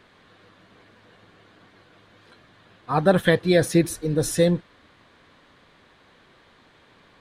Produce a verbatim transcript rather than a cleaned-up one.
Other fatty acids in the same